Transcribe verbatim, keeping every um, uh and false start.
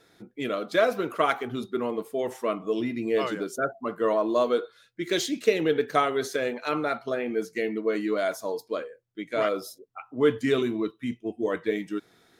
You know, Jasmine Crockett, who's been on the forefront, the leading edge oh, yeah. of this. That's my girl. I love it because she came into Congress saying, I'm not playing this game the way you assholes play it because right. we're dealing with people who are dangerous.